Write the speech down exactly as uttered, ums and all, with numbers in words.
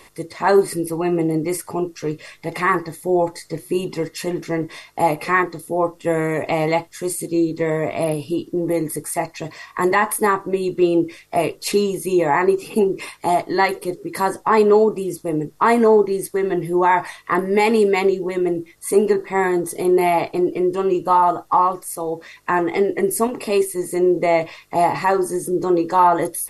the thousands of women in this country that can't afford to feed their children, uh, can't afford their uh, electricity, their uh, heating bills, et cetera. And that's not me being uh, cheesy or anything uh, like it, because I know these women. I know these women who are, and many, many women, single parents in uh, in, in Donegal also, and in, in some cases in the uh, houses in Donegal, it's